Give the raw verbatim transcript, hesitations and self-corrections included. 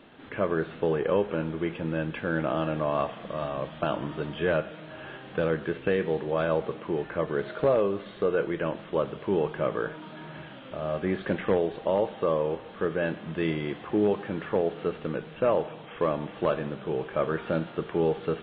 cover is fully opened, we can then turn on and off uh, fountains and jets that are disabled while the pool cover is closed so that we don't flood the pool cover. Uh, these controls also prevent the pool control system itself from flooding the pool cover, since the pool system